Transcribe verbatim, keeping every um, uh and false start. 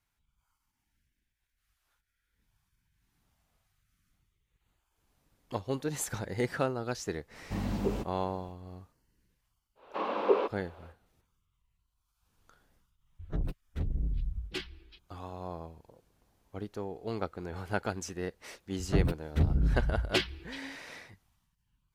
あ、本当ですか？映画流してる。ああ、はいはい。ああ、割と音楽のような感じで ビージーエム のような